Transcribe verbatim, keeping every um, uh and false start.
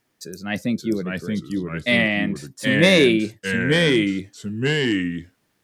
And I think you would agree. I think you would. And to me, to me, to me,